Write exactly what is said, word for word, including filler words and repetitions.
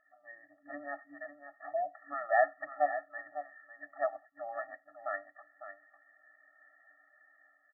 talk through as the problem is, you tell a story at the same time.